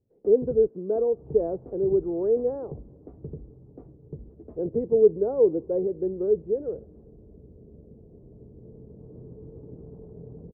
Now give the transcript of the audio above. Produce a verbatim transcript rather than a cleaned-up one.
into this metal chest, and it would ring out. And people would know that they had been very generous.